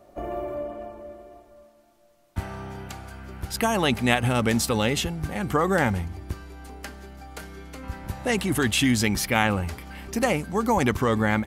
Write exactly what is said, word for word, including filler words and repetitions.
Skylink NetHub installation and programming. Thank you for choosing Skylink. Today, we're going to program